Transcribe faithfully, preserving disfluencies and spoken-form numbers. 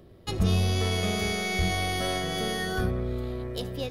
If you